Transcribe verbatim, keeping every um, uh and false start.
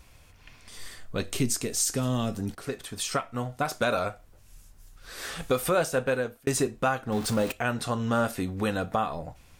where kids get scarred and clipped with shrapnel. That's better. But first I better visit Bagnall to make Anton Murphy win a battle.